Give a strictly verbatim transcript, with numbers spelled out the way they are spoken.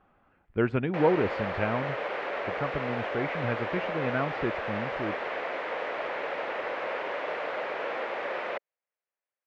There's a new WOTUS in town. The Trump administration has officially announced its plans to